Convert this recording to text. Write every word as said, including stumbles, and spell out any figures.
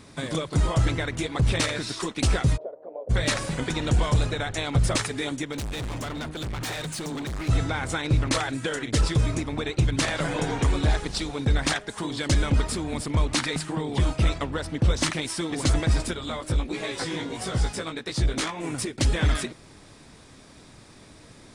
Glove compartment, gotta get my cash, cause the crooked cops try to come up fast. And being the baller that I am, I talk to them, giving them, but I'm not feeling my attitude. And they realize I ain't even riding dirty, but you'll be leaving with it even madder mood. I'ma laugh at you and then I have to cruise. Jamming number two on some old D J screw. You can't arrest me, plus you can't sue. This is a message to the law, tell them we hate you. So tell them that they should've known. Tip you down, I'm